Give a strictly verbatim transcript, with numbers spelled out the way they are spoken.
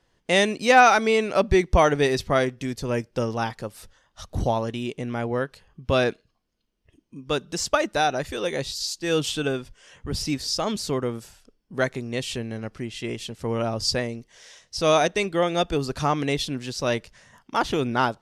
And yeah, I mean, a big part of it is probably due to like the lack of quality in my work. But but despite that, I feel like I still should have received some sort of recognition and appreciation for what I was saying. So I think growing up, it was a combination of just like, my shit was not